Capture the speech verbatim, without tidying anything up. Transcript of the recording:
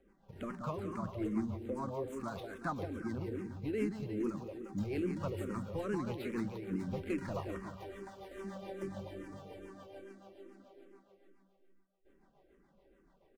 Dot com dot AU forward slash Tamil எனும் இணையத்தின் மூலம் மேலும் பல சிறப்பான நிகழ்ச்சிகளை நீங்கள் கேட்கலாம்.